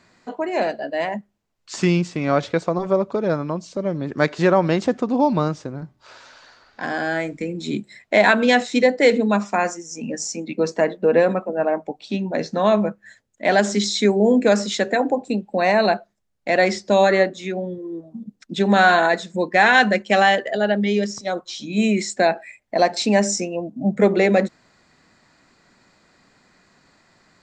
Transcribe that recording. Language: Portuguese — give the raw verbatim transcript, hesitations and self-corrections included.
Coreana, né? Sim, sim, eu acho que é só novela coreana, não necessariamente. Mas que geralmente é tudo romance, né? Ah, entendi. É, a minha filha teve uma fasezinha assim de gostar de dorama quando ela era um pouquinho mais nova. Ela assistiu um que eu assisti até um pouquinho com ela. Era a história de um de uma advogada que ela, ela era meio assim autista. Ela tinha assim um, um problema